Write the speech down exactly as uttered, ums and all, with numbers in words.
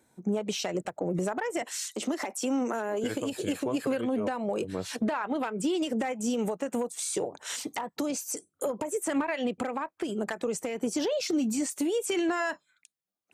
не обещали такого безобразия, значит, мы хотим э, их, их, их, их вернуть домой. Да, мы вам денег дадим, вот это вот все. А, то есть позиция моральной правоты, на которой стоят эти женщины, действительно